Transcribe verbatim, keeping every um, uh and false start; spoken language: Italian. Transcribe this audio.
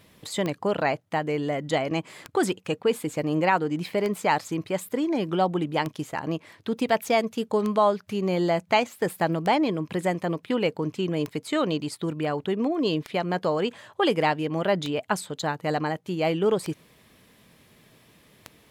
versione corretta del gene, così che questi siano in grado di differenziarsi in piastrine e globuli bianchi sani. Tutti i pazienti coinvolti nel test stanno bene e non presentano più le continue infezioni, disturbi autoimmuni e infiammatori o le gravi emorragie associate alla malattia. Il loro sistema